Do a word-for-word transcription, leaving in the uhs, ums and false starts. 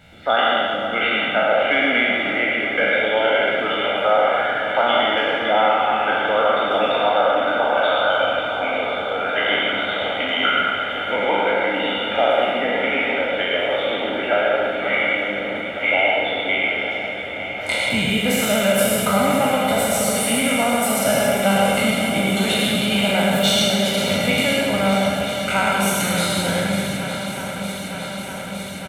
Wie bist du denn dazu gekommen, dass es so viel geworden ist, dass du einfach gedacht, okay, eben durch die Idee in eine verschiedene Richtung entwickelt, oder kam es durch